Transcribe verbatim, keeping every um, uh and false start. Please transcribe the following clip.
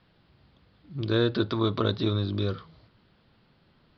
да это твой противный сбер